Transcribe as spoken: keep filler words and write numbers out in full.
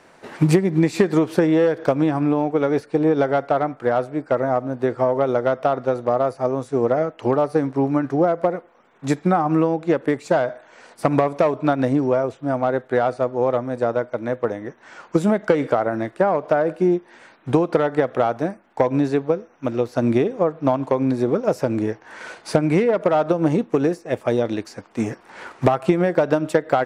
जी निश्चित रूप से ये कमी हम लोगों को लगे, इसके लिए लगातार हम प्रयास भी कर रहे हैं। आपने देखा होगा लगातार दस बारह सालों से हो रहा है, थोड़ा सा इम्प्रूवमेंट हुआ है पर जितना हम लोगों की अपेक्षा है संभवतः उतना नहीं हुआ है। उसमें हमारे प्रयास अब और हमें ज़्यादा करने पड़ेंगे। उसमें कई कारण हैं। क्या होता है कि दो तरह के अपराध हैं, कॉग्निजेबल मतलब संज्ञेय और नॉन कॉग्निजेबल असंज्ञेय। संज्ञेय अपराधों में ही पुलिस एफ आई आर लिख सकती है, बाकी में कदम चेक काट